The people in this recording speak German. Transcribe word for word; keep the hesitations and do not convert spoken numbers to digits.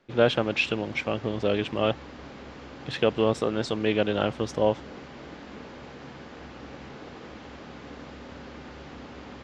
Gleicher mit Stimmungsschwankungen, sage ich mal. Ich glaube, du hast da nicht so mega den Einfluss drauf.